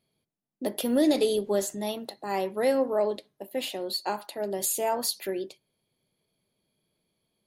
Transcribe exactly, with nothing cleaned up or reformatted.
The community was named by railroad officials after LaSalle Street.